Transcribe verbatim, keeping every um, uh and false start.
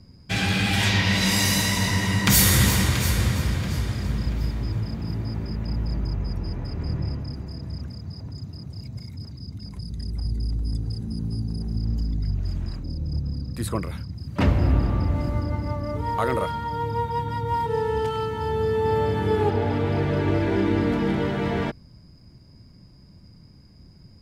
తీసుకోండిరా. ఆగండిరా.